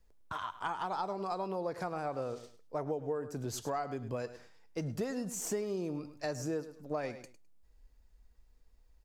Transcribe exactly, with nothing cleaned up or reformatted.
I, I, I don't know. I don't know like kind of how to, like what word to describe it, but it didn't seem as if like